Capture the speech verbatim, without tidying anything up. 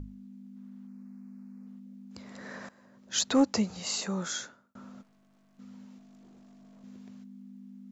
что ты несешь